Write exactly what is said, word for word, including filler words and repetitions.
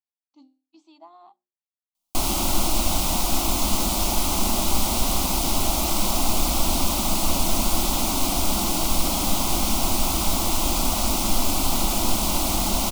Did you see that?